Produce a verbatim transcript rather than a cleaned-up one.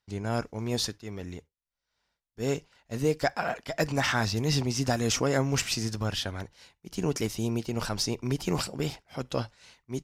دينار ومية وستين مليم. باهي هذاك كأدنى حاجة نجم يزيد عليها شوية، مش باش يزيد برشا، معناها ميتين وثلاثين ميتين وخمسين ميتين وخ... باهي نحطوه